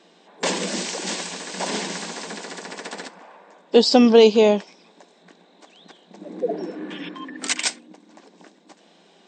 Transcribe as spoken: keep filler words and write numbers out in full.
There's somebody here.